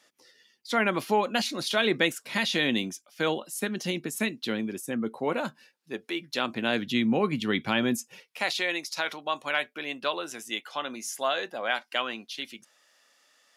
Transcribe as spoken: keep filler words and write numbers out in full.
Story number four, National Australia Bank's cash earnings fell seventeen percent during the December quarter. With a big jump in overdue mortgage repayments, cash earnings totaled one point eight billion dollars as the economy slowed. They were outgoing chief executive